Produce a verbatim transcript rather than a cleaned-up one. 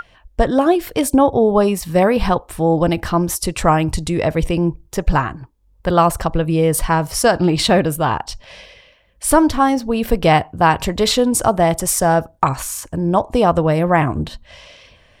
But life is not always very helpful when it comes to trying to do everything to plan. The last couple of years have certainly showed us that. Sometimes we forget that traditions are there to serve us and not the other way around.